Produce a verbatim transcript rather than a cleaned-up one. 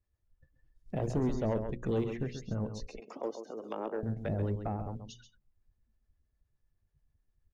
As a result, the glacier snouts came close to the modern valley bottoms.